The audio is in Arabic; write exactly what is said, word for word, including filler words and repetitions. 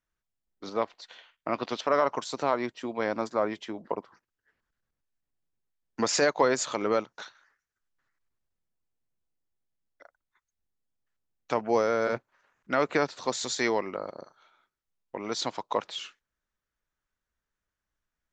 بالظبط. انا كنت بتفرج على كورساتها على اليوتيوب، هي نازله على اليوتيوب برضه. بس هي كويسه، خلي بالك. طب و ناوي كده تتخصص ايه، ولا ولا لسه ما فكرتش؟